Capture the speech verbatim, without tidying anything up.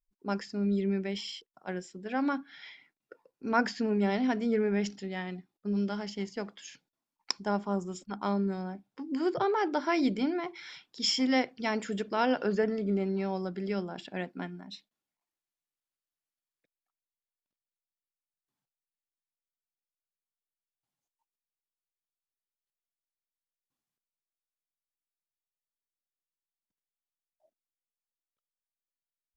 maksimum yirmi beş arasıdır ama maksimum yani hadi yirmi beştir yani. Bunun daha şeysi yoktur. Daha fazlasını almıyorlar. Bu, bu ama daha iyi değil mi? Kişiyle yani çocuklarla özel ilgileniyor olabiliyorlar öğretmenler.